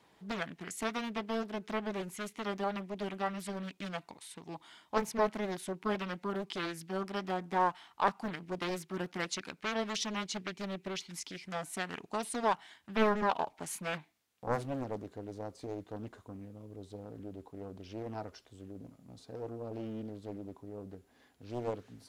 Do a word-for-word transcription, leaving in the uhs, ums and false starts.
Bilan predsjedanje da Beograd treba da insistira da oni budu organizovani i na Kosovu. On smatra da su pojedine poruke iz Beograda da ako ne bude izbora trećeg aprila više neće biti ni prištinskih na severu Kosova veoma opasne. Ozbiljna radikalizacija i to nikako nije dobro za ljude koji ovdje žive, naročito za ljude na severu, ali i za ljude koji ovdje žive.